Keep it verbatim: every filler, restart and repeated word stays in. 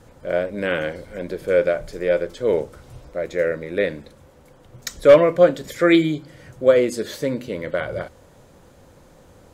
uh, now and defer that to the other talk by Jeremy Lind. So I want to point to three ways of thinking about that.